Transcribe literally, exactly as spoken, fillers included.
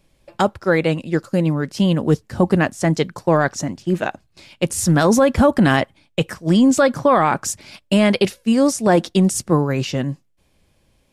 upgrading your cleaning routine with coconut scented Clorox Scentiva. It smells like coconut, it cleans like Clorox, and it feels like inspiration.